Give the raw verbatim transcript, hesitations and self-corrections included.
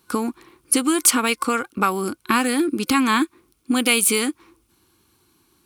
खौ जोबोद साबायखर बावो आरो बिथाङा मोदाइजो